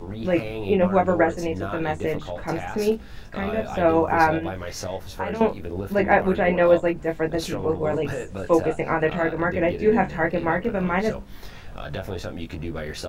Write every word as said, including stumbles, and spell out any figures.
like, you know, whoever resonates with the message comes task. to me, kind uh, of. So, um, by myself as far I don't, as even like, I, which I know well. is like different than people who are like bit, but, focusing uh, on their target uh, market. I do have target market, but mine is. So, uh, definitely something you can do by yourself.